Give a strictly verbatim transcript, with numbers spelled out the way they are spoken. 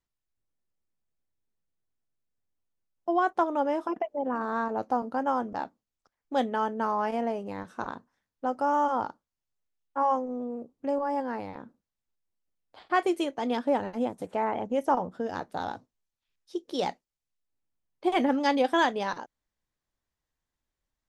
เพราะว่าตองนอนไม่ค่อยเป็นเวลาแล้วตองก็นอนแบบเหมือนนอนน้อยอะไรอย่างเงี้ยค่ะแล้วก็ตองเรียกว่ายังไงอะถ้าจริงๆตอนเนี้ยคืออย่างแรกที่อยากจะแก้อย่างที่สองคืออาจจะแบบขี้เกียจถ้าเห็นทำงานเยอะขนาดเนี้ย